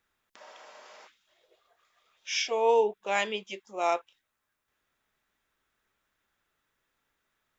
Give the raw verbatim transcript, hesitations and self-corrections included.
шоу камеди клаб